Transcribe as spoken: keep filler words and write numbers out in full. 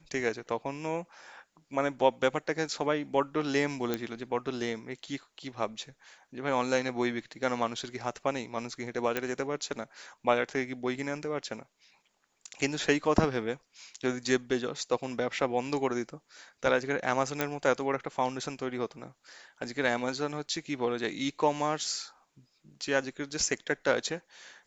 ঠিক আছে, তখনও মানে ব- ব্যাপারটাকে সবাই বড্ড লেম বলেছিল, যে বড্ড লেম, এ কি কি ভাবছে, যে ভাই অনলাইনে বই বিক্রি, কেন মানুষের কি হাত পা নেই, মানুষ কি হেঁটে বাজারে যেতে পারছে না, বাজার থেকে কি বই কিনে আনতে পারছে না? কিন্তু সেই কথা ভেবে যদি জেফ বেজস তখন ব্যবসা বন্ধ করে দিত, তাহলে আজকের অ্যামাজনের মতো এত বড় একটা ফাউন্ডেশন তৈরি হতো না। আজকের অ্যামাজন হচ্ছে কি বলা যায় ই কমার্স, যে আজকের যে সেক্টরটা আছে,